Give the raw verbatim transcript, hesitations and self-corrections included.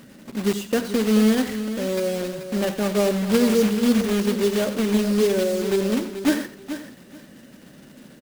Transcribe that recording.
de super souvenirs. Euh, on a fait encore deux autres villes dont j'ai déjà oublié euh, le nom.